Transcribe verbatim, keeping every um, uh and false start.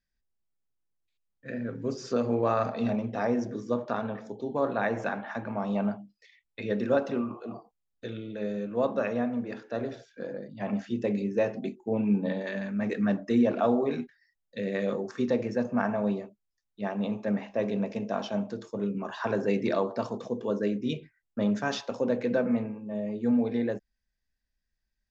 آه، بص، هو يعني انت عايز بالظبط عن الخطوبة ولا عايز عن حاجة معينة؟ هي دلوقتي ال ال ال الوضع يعني بيختلف. آه، يعني في تجهيزات بيكون آه، مج- مادية الأول، آه، وفي تجهيزات معنوية. يعني انت محتاج انك انت عشان تدخل المرحلة زي دي او تاخد خطوة زي دي، ما ينفعش تاخدها كده من آه، يوم وليلة.